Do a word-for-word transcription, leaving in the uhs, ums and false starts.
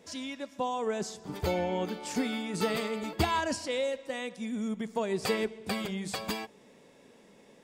See the forest before the trees, and you gotta say thank you before you say please.